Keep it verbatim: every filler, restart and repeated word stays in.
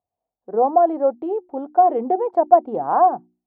ரோமாலி ரொட்டி புல்கா ரெண்டுமே சப்பாத்தியா?